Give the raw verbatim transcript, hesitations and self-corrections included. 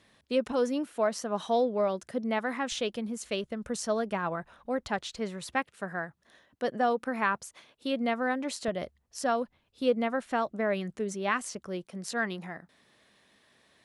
The opposing force of a whole world could never have shaken his faith in Priscilla Gower or touched his respect for her. But though, perhaps, he had never understood it, so he had never felt very enthusiastically concerning her.